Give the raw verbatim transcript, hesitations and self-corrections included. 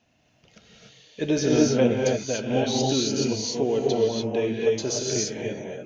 It is an event that most students look forward to one day participating in.